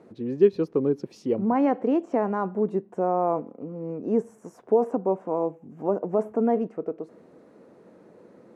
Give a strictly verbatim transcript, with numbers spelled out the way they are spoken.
Везде все становится всем. Моя третья, она будет э, из способов э, восстановить вот эту